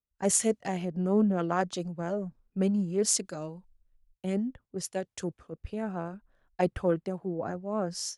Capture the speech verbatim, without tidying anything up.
I said I had known her lodging well many years ago, and with that to prepare her, I told her who I was.